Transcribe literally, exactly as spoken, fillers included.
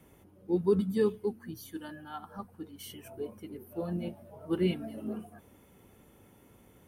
uburyo bwo kwishyurana hakoreshejwe telefone buremewe